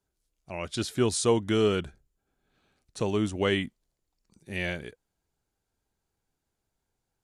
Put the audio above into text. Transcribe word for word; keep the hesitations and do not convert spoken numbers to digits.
I don't know, it just feels so good to lose weight, and